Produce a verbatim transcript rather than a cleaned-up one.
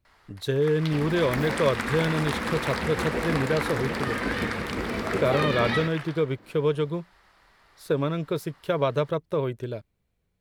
ଜେ N U ରେ ଅନେକ ଅଧ୍ୟୟନନିଷ୍ଠ ଛାତ୍ରଛାତ୍ରୀ ନିରାଶ ହୋଇଥିଲେ, କାରଣ ରାଜନୈତିକ ବିକ୍ଷୋଭ ଯୋଗୁଁ ସେମାନଙ୍କ ଶିକ୍ଷା ବାଧାପ୍ରାପ୍ତ ହୋଇଥିଲା।